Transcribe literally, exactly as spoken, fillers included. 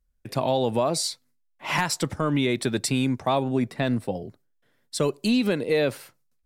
to all of us has to permeate to the team probably tenfold. So even if